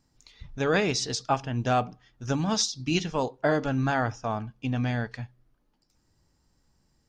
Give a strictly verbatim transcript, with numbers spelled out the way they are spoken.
The race is often dubbed the most beautiful urban marathon in America.